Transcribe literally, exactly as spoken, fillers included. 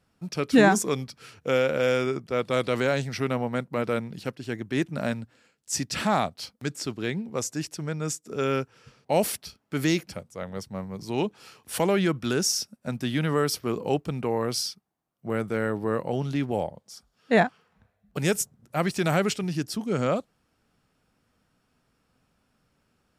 Tattoos ja. und äh, da, da, da wäre eigentlich ein schöner Moment mal dein, ich habe dich ja gebeten, ein Zitat mitzubringen, was dich zumindest äh, oft bewegt hat, sagen wir es mal so. Follow your bliss and the universe will open doors where there were only walls. Ja. Und jetzt habe ich dir eine halbe Stunde hier zugehört